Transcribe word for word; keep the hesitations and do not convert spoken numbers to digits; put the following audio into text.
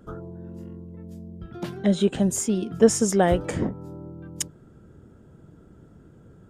As you can see, this is like